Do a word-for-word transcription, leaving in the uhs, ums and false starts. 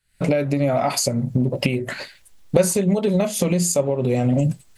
هتلاقي الدنيا احسن بكتير. بس الموديل نفسه لسه برضه يعني